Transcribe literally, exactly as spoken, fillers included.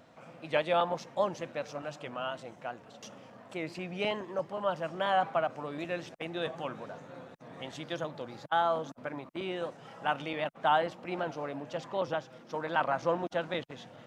Y ya llevamos once personas quemadas en Caldas. Que si bien no podemos hacer nada para prohibir el expendio de pólvora en sitios autorizados, permitido, las libertades priman sobre muchas cosas, sobre la razón muchas veces,